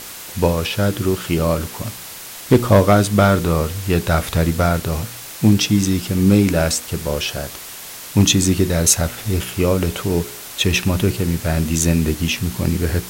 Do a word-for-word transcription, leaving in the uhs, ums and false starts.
باشد رو خیال کن. یه کاغذ بردار، یه دفتری بردار، اون چیزی که میل است که باشد، اون چیزی که در صفحه خیال تو چشماتو که میبندی زندگیش میکنی بهت